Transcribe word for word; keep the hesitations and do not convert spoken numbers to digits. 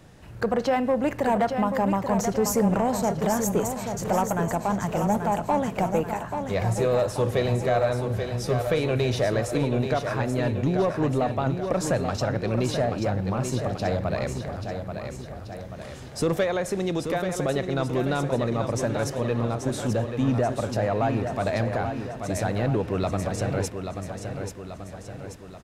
Kepercayaan publik terhadap Mahkamah Konstitusi merosot drastis setelah penangkapan Akhil Muchtar oleh K P K. Ya, hasil survei lingkaran Survei Indonesia L S I mengungkap hanya dua puluh delapan persen masyarakat Indonesia yang masih percaya pada M K. Survei L S I menyebutkan sebanyak enam puluh enam koma lima persen responden mengaku sudah tidak percaya lagi kepada M K. Sisanya dua puluh delapan persen responden.